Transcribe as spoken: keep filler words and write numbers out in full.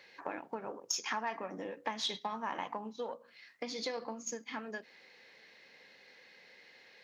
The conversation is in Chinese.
或者或者我其他外国人的办事方法来工作，但是这个公司他们的